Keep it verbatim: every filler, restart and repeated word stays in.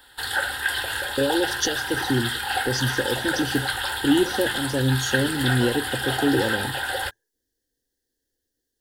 Earl of Chesterfield, dessen veröffentlichte Briefe an seinen Sohn in Amerika populär waren.